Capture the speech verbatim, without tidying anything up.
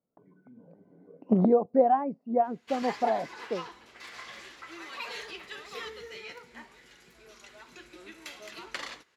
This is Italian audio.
Gli operai si alzano presto.